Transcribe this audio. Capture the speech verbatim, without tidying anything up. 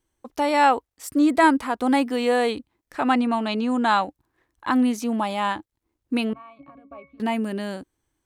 सप्तायाव स्नि दान थाद'नाय गैयै खामानि मावनायनि उनाव आंनि जिउमाया मेंनाय आरो बायफ्लेनाय मोनो।